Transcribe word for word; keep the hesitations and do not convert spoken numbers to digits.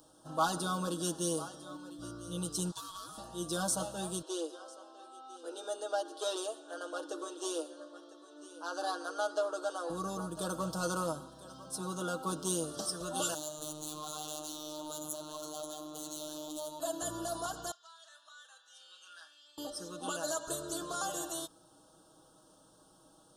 बाळ जेव्हा मरी गेते ನಿನ್ನ ಚಿಂತೆ ಈ ಜೀವ ಸತ್ತೋಗೈತಿ ಮನಿ ಮಂದಿ ಮಾತು ಕೇಳಿ ನನ್ನ ಮರ್ತು ಬಂದಿ ಆದ್ರ ನನ್ನಂತ ಹುಡುಗನ ಊರೂರು ಹುಡುಕಾಡ್ಕೊಂತ ಹೋದ್ರು ಸಿಗುದಿಲ್ಲ ಕೋತಿ ಸಿಗುದಿಲ್ಲ ಸಿಗುದಿಲ್ಲ